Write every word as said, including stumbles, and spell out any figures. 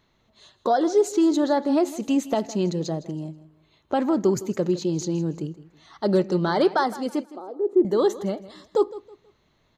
Colleges change हो जाते हैं, सिटीज तक चेंज हो जाती हैं, पर वो दोस्ती कभी चेंज नहीं होती। अगर तुम्हारे पास भी ऐसे पागल से दोस्त है तो